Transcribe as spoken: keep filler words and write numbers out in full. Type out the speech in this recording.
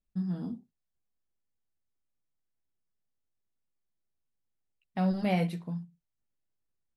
Uhum. É um médico.